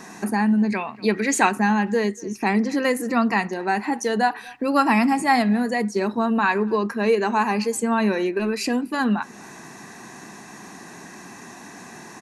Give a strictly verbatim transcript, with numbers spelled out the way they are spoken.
三的那种，也不是小三了，对，反正就是类似这种感觉吧。他觉得如果反正他现在也没有在结婚嘛，如果可以的话，还是希望有一个身份嘛。